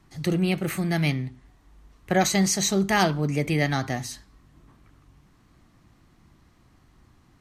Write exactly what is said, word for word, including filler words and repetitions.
Dormia profundament, però sense soltar el butlletí de notes.